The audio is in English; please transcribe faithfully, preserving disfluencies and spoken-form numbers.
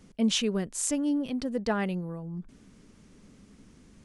and she went singing into the dining room.